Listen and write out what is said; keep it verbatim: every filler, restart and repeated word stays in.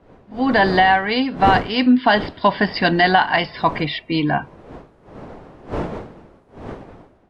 Bruder Larry war ebenfalls professioneller Eishockeyspieler.